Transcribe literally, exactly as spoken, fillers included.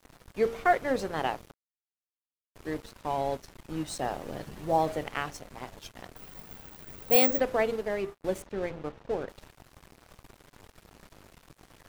your partners in that effort, groups called U S O and Walden Asset Management, they ended up writing a very blistering report.